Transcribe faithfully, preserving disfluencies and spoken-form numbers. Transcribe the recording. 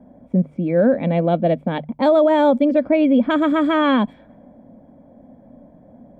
sincere, and I love that it's not, LOL, things are crazy, ha ha ha ha.